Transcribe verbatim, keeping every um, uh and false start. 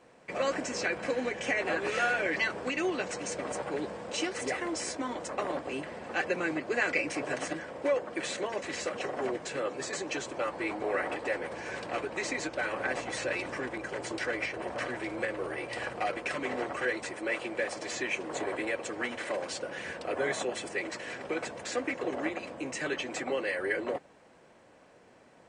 Welcome to the show, Paul McKenna. Hello. Now, we'd all love to be smarter, Paul. Just yeah. how smart are we at the moment, without getting too personal? Well, if smart is such a broad term, this isn't just about being more academic, uh, but this is about, as you say, improving concentration, improving memory, uh, becoming more creative, making better decisions, you know, being able to read faster, uh, those sorts of things. But some people are really intelligent in one area and not